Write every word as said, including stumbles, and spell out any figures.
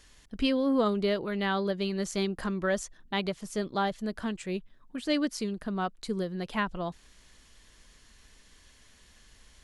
The people who owned it were now living in the same cumbrous, magnificent life in the country, which they would soon come up to live in the capital.